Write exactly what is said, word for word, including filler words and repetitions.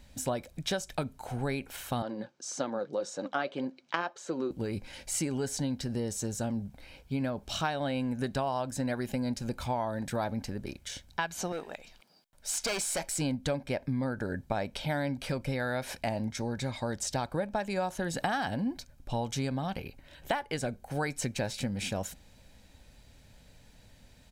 It's like just a great, fun summer listen. I can absolutely see listening to this as I'm, you know, piling the dogs and everything into the car and driving to the beach. Absolutely. Stay Sexy and Don't Get Murdered by Karen Kilgariff and Georgia Hartstock, read by the authors and Paul Giamatti. That is a great suggestion, Michelle.